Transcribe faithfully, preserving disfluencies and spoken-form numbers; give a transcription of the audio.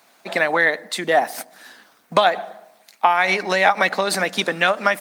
and I wear it to death. But I lay out my clothes and I keep a note in my